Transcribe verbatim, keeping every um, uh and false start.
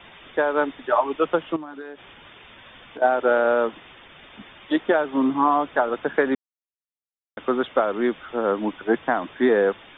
کردم که جواب دو تاش اومده. در یکی از اونها که البته خیلی مرکزش بر روی موسیقی کانتریه